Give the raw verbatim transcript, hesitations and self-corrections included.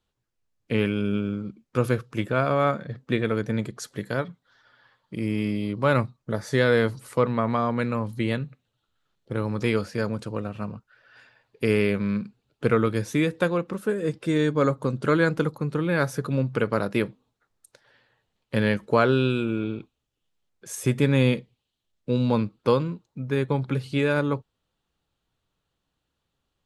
El profe explicaba, explica lo que tiene que explicar. Y bueno, lo hacía de forma más o menos bien, pero como te digo, se iba mucho por las ramas. Em, pero lo que sí destaco el profe es que para los controles, ante los controles, hace como un preparativo, en el cual sí tiene un montón de complejidad los